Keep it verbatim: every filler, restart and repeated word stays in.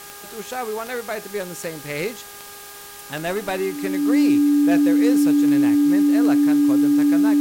We want everybody to be on the same page, and everybody can agree that there is such an enactment.